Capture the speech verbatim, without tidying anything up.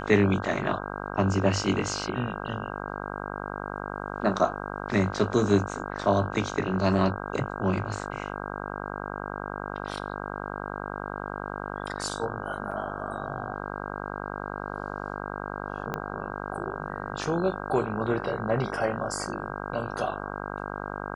ってるみたいな感じらしいですし、うんうん、なんかね、ちょっとずつ変わってきてるんだなって思いますね。そうだなぁ。小学校ね。小学校に戻れたら何変えます？なんか、